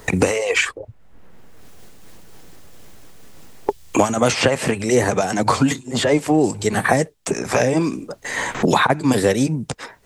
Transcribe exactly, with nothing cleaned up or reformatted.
بحبهاش. وانا مش شايف رجليها بقى، انا كل اللي شايفه جناحات، فاهم؟ وحجم غريب.